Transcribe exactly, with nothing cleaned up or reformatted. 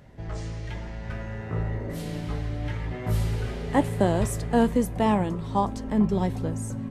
At first, Earth is barren, hot, and lifeless.